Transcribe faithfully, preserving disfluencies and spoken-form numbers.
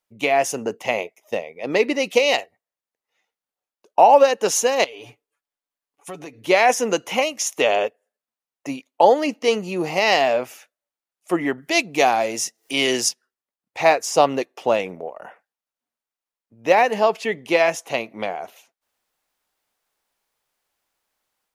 gas in the tank thing. And maybe they can. All that to say, for the gas in the tank stat, the only thing you have for your big guys is Pat Sumnick playing more. That helps your gas tank math.